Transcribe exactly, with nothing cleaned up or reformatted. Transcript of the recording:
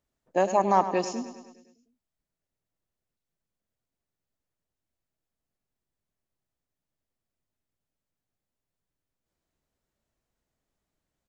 De sen ne yapıyorsun?